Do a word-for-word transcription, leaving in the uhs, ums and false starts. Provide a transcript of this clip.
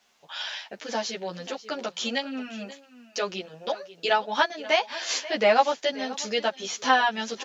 에프 사십오는 조금 더 기능적인 운동이라고 하는데 내가 봤을 때는 두 개 다 비슷하면서